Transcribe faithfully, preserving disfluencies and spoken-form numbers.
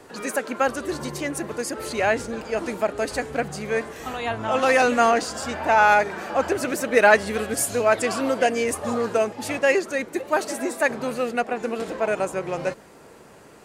Że to jest taki bardzo też dziecięcy, bo to jest o przyjaźni i o tych wartościach prawdziwych. O lojalności. O lojalności, tak. O tym, żeby sobie radzić w różnych sytuacjach, że nuda nie jest nudą. Mi się wydaje, że tutaj tych płaszczyzn jest tak dużo, że naprawdę można to parę razy oglądać.